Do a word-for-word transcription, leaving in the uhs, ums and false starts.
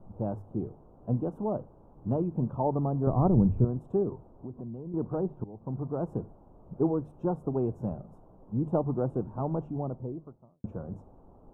Task Q. And guess what? Now you can call them on your auto insurance too, with the Name Your Price tool from Progressive. It works just the way it sounds. You tell Progressive how much you want to pay for car insurance,